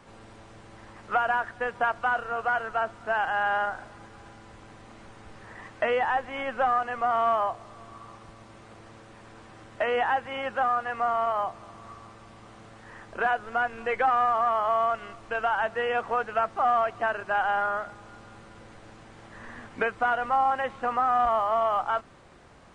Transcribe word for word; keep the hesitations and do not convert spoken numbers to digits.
و رخت سفر رو بربستم. ای عزیزان ما، ای عزیزان ما، رزمندگان به وعده خود وفا کردند. به فرمان شما